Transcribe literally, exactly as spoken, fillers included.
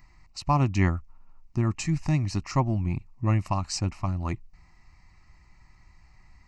Spotted Deer, there are two things that trouble me, Running Fox said finally.